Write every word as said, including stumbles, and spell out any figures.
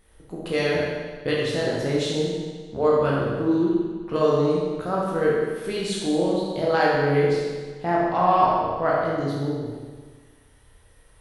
care, better sanitation, more abundant food, clothing, comfort, free schools, and libraries have all a part in this movement.